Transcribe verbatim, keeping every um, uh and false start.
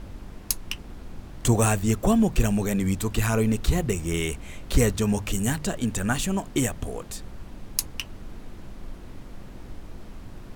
Tugathie kwamukira mugeni witu kiharo-ini kia ndege kia Jomo Kenyatta International Airport.